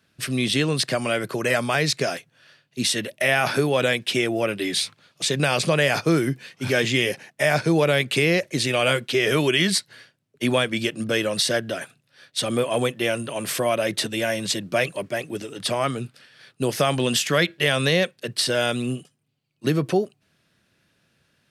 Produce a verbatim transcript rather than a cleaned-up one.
from New Zealand's coming over called Our Maize Gay. He said, Our Who, I don't care what it is. I said, no, it's not Our Who. He goes, yeah, Our Who, I don't care, is in I don't care who it is. He won't be getting beat on Saturday. So I went down on Friday to the A N Z Bank, I banked with at the time, and Northumberland Street down there at um, Liverpool.